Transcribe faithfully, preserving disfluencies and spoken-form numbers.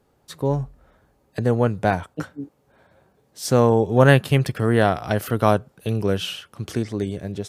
school and then went back. Mhm. So when I came to Korea, I forgot English completely and just